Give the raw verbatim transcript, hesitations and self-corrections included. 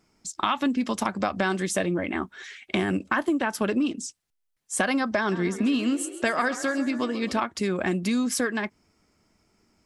Often people talk about boundary setting right now. And I think that's what it means. Setting up boundaries means there are certain people that you talk to and do certain activities